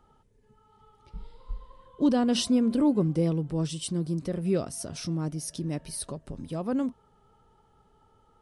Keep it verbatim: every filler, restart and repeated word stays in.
U današnjem drugom delu božićnog intervjua sa šumadijskim episkopom Jovanom